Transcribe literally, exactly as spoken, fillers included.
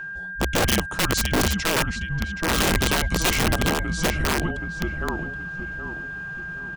with duty of courtesy discharged, discharged from his own position, his own position, heroin, heroin, heroin.